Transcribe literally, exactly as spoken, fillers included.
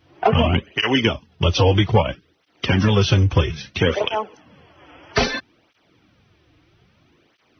Okay. All right, here we go. Let's all be quiet. Kendra, listen, please, carefully. Okay.